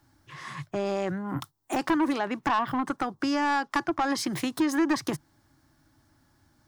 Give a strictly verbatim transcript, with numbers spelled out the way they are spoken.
Ε, έκανα δηλαδή πράγματα τα οποία κάτω από άλλες συνθήκες δεν τα σκεφτόμουν.